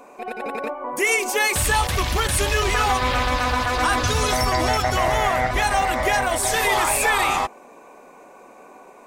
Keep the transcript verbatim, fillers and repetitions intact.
D J Self, the Prince of New York. I do this from hood to hood, ghetto to ghetto, city to city.